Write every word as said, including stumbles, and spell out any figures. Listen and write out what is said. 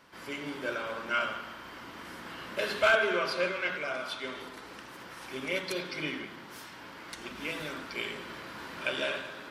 fin de la jornada. Es válido hacer una aclaración. Quien esto escribe y tiene que haya